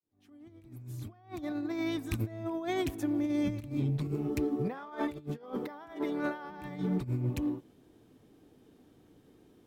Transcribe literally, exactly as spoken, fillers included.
Swaying leaves as they wave to me. Now I need your guiding light.